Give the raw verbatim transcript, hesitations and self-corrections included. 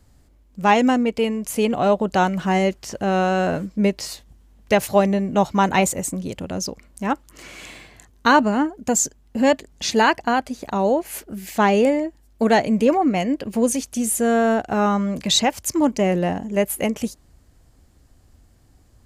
weil man mit den zehn Euro dann halt äh, mit der Freundin noch mal ein Eis essen geht oder so, ja. Aber das hört schlagartig auf, weil oder in dem Moment, wo sich diese ähm, Geschäftsmodelle letztendlich